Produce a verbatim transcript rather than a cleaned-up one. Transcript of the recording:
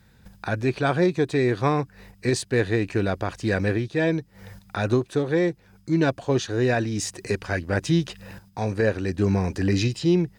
a déclaré que Téhéran espérait que la partie américaine adopterait une approche réaliste et pragmatique envers les demandes légitimes